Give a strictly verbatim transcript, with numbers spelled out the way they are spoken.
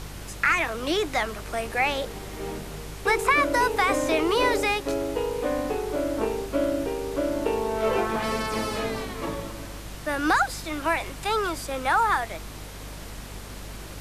I don't need them to play great. Let's have the festive music. The most important thing is to know how to